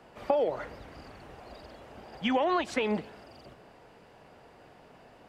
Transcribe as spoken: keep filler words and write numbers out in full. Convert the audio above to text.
Four. You only seemed